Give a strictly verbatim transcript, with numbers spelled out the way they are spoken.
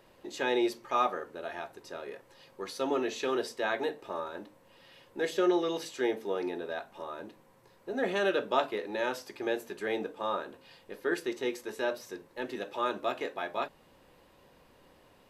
Chinese proverb that I have to tell you, where someone is shown a stagnant pond, and they're shown a little stream flowing into that pond. Then they're handed a bucket and asked to commence to drain the pond. At first they take the steps to empty the pond bucket by bucket.